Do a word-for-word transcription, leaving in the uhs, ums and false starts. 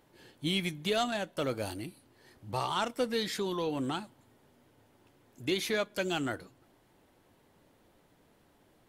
ఈ విద్యావేత్తలు కానీ భారతదేశంలో ఉన్న దేశవ్యాప్తంగా అన్నాడు